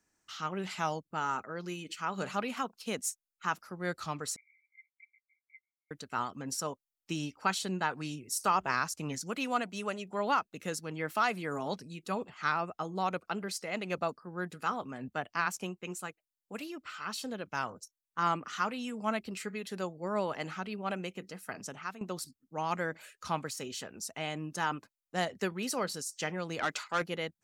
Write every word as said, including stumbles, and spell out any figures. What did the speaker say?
how to help uh, early childhood, how do you help kids have career conversations for development? So the question that we stop asking is, what do you want to be when you grow up? Because when you're a five-year-old, you don't have a lot of understanding about career development, but asking things like, what are you passionate about? Um, how do you want to contribute to the world? And how do you want to make a difference? And having those broader conversations. And um, the, the resources generally are targeted